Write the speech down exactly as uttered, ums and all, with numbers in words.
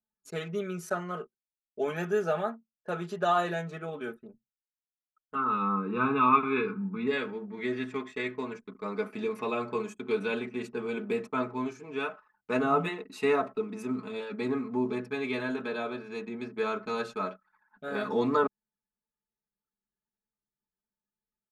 Sevdiğim insanlar oynadığı zaman tabii ki daha eğlenceli oluyor film. Ha, yani abi bu ya bu, bu gece çok şey konuştuk kanka, film falan konuştuk, özellikle işte böyle Batman konuşunca ben Hı hı. abi şey yaptım, bizim e, benim bu Batman'i genelde beraber izlediğimiz bir arkadaş var. E, Evet. onlar